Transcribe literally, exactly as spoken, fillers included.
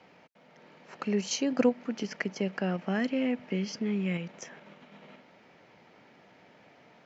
включи группу дискотека авария песня яйца